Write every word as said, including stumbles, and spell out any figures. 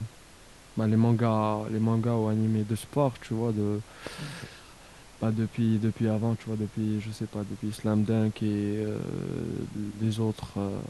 bah, les mangas, les mangas ou animés de sport, tu vois, de, bah, depuis, depuis avant, tu vois, depuis, je sais pas, depuis Slam Dunk et euh, les autres, euh,